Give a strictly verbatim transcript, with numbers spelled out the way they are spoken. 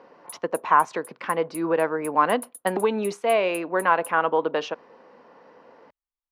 that the pastor could kind of do whatever he wanted. And when you say we're not accountable to Bishop